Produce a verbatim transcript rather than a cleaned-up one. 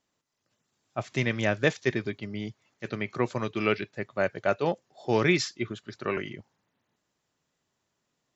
Αυτή είναι μια δεύτερη δοκιμή για το μικρόφωνο του Logitech Vibe εκατό χωρίς ήχους πληκτρολογίου.